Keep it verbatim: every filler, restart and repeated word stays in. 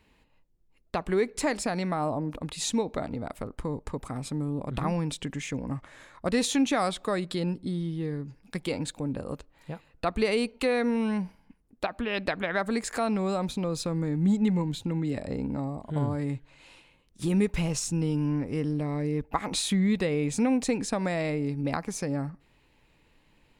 Der blev ikke talt særlig meget om, om de små børn i hvert fald på, på pressemøder og mm-hmm. daginstitutioner. Og det synes jeg også går igen i øh, regeringsgrundlaget. Ja. Der bliver ikke... Øh, der, bliver, der bliver i hvert fald ikke skrevet noget om sådan noget som øh, minimumsnormering og, mm. og øh, hjemmepasning eller øh, barns sygedage. Sådan nogle ting, som er øh, mærkesager.